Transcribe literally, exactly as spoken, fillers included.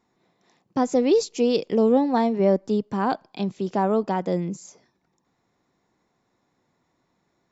Pasir Ris Street Lorong One Realty Park and Figaro Gardens